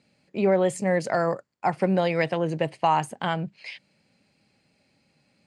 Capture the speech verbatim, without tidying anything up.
your listeners are are familiar with Elizabeth Foss. Um,